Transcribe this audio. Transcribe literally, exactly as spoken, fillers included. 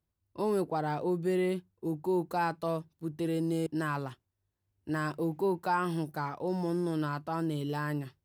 O nwekwara obere okooko atọ putere n'ala, na okooko ahụ ka ụmụ nnụnụ atọ na-ele anya.